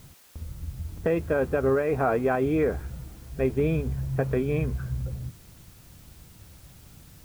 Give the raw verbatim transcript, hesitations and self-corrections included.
Peter, Debareha, Yair, Mevin, Tetayim.